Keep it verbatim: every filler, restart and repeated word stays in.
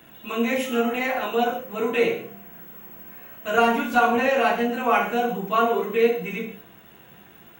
Mangesh Narude, Amar Warude, Raju Jambhale, Rajendra Wadkar, Bhupal Warude, Dilip